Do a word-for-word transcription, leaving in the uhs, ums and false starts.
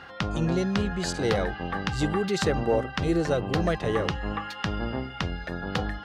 इंलेन्डनि बिस्लेयाव जिगु दिसेम्बर नैरोजा गु मायथाइयाव।